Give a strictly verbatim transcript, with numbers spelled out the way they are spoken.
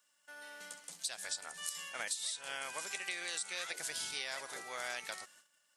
Is that face or not? Alright, so what we're gonna do is go back over here where we were and got the